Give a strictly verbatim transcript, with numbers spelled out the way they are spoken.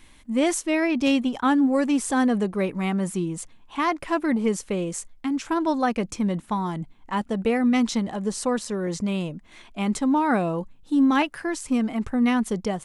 This very day the unworthy son of the great Ramesses had covered his face and trembled like a timid fawn at the bare mention of the sorcerer's name, and tomorrow he might curse him and pronounce a death